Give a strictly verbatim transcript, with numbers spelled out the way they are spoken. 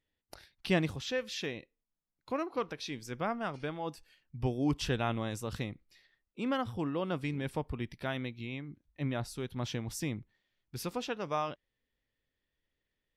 כי אני חושב ש... קודם כל, תקשיב, זה בא מהרבה מאוד בורות שלנו, האזרחים. אם אנחנו לא נבין מאיפה הפוליטיקאים מגיעים, הם יעשו את מה שהם עושים. בסופו של דבר,